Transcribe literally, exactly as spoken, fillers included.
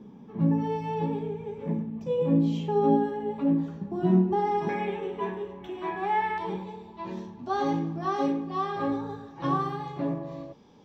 Pretty sure we're making it, but right now